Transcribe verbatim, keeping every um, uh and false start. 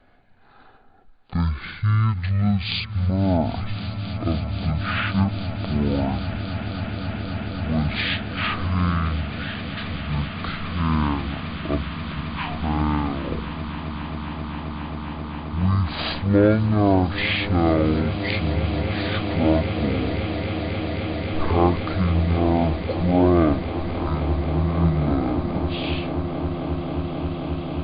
The heedless mirth of the shipboard was changed to the care of the trail. We flung ourselves in the struggle, packing our grub in relays.